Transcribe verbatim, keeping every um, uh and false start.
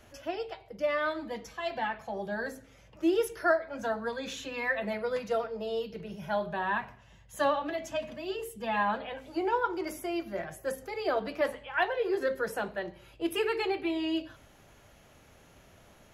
Take down the tie back holders. These curtains are really sheer and they really don't need to be held back. So I'm gonna take these down, and you know I'm gonna save this, this video, because I'm gonna use it for something. It's either gonna be